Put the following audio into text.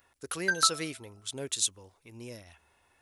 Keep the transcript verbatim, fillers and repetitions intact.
The clearness of evening was noticeable in the air.